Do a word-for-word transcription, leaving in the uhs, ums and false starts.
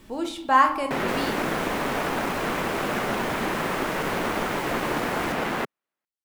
Push back and repeat.